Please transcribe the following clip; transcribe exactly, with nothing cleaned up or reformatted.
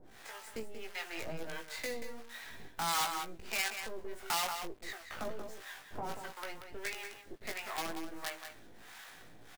in the eight oh two, um, cancel this out to coast, possibly three, depending on like